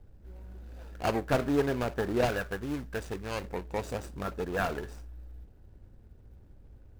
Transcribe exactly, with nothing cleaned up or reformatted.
a buscar bienes materiales, a pedirte, Señor, por cosas materiales.